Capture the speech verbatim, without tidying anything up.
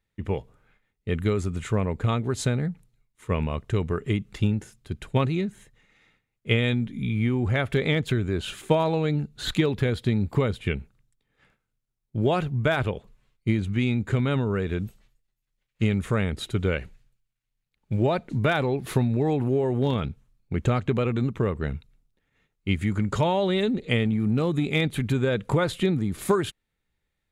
people. It goes at the Toronto Congress Centre from October eighteenth to twentieth. And you have to answer this following skill testing question. What battle is being commemorated in France today? What battle from World War One? We talked about it in the program. If you can call in and you know the answer to that question, the first